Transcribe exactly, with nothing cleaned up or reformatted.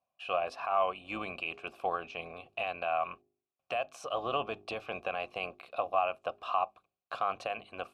contextualize how you engage with foraging, and um, that's a little bit different than I think a lot of the pop content in the